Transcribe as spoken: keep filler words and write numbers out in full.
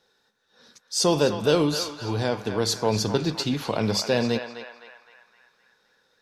so that those who have the responsibility for understanding